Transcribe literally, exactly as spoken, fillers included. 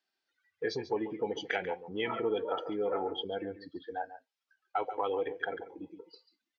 Es un político mexicano, miembro del Partido Revolucionario Institucional. Ha ocupado varios cargos políticos.